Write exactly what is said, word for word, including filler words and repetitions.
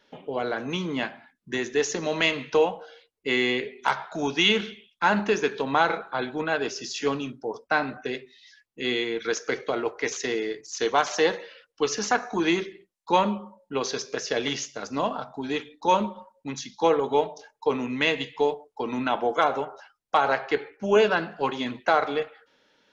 o a la niña desde ese momento eh, acudir antes de tomar alguna decisión importante eh, respecto a lo que se, se va a hacer, pues es acudir con los especialistas, ¿no? Acudir con un psicólogo, con un médico, con un abogado, para que puedan orientarle